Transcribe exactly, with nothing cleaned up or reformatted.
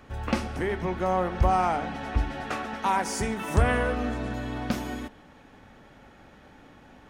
People going by, I see friends.